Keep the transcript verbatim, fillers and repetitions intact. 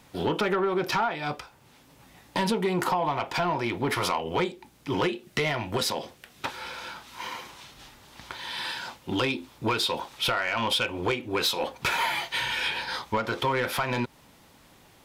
looked like a real good tie-up. Ends up getting called on a penalty, which was a late, late damn whistle. Late whistle. Sorry, I almost said wait whistle. Rotatoria find the